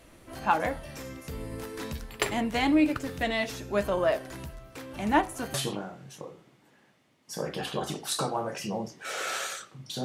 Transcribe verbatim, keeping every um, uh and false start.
powder. And then we get to finish with a lip. And that's the... C'est vrai qu'à ce temps-ci, on se casse un maximum.